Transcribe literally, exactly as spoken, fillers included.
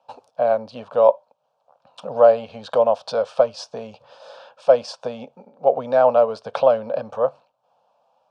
and you've got Rey, who's gone off to face the face the what we now know as the Clone Emperor.